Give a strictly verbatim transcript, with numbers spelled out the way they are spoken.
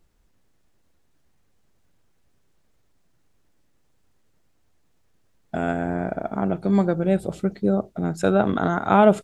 آه على قمة جبلية في أفريقيا، أنا تصدق أنا أعرف